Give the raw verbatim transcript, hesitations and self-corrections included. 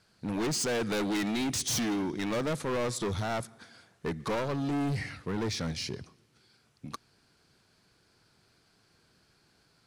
And we said that we need to, in order for us to have a godly relationship,